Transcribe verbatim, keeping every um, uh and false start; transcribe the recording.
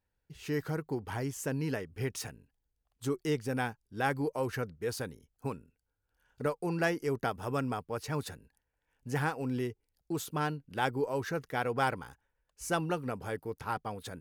शेखरको भाइ सन्नीलाई भेट्छन्, जो एकजना लागुऔषध व्यसनी हुन् र उनलाई एउटा भवनमा पछ्याउँछन् जहाँ उनले उस्मान लागुऔषध कारोबारमा संलग्न भएको थाहा पाउँछन्।